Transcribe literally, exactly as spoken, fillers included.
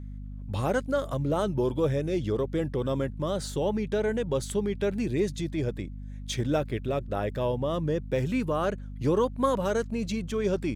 ભારતના અમલાન બોર્ગોહેને યુરોપિયન ટુર્નામેન્ટમાં સો મીટર અને બસો મીટરની રેસ જીતી હતી. છેલ્લા કેટલાક દાયકાઓમાં મેં પહેલીવાર યુરોપમાં ભારતની જીત જોઈ હતી.